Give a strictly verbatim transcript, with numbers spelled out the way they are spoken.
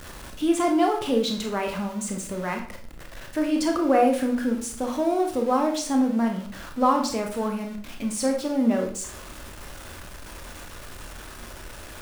He has had no occasion to write home since the wreck, for he took away from Coots the whole of the large sum of money lodged there for him in circular notes.